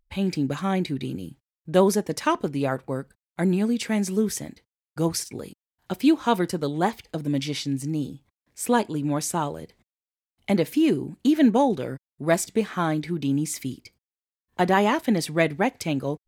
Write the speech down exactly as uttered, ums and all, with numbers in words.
painting behind Houdini. Those at the top of the artwork are nearly translucent, ghostly. A few hover to the left of the magician's knee, slightly more solid. And a few, even bolder, rest behind Houdini's feet. A diaphanous red rectangle